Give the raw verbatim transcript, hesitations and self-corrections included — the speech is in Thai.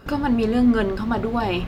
ก็มันมีเรื่องเงินเข้ามาด้วย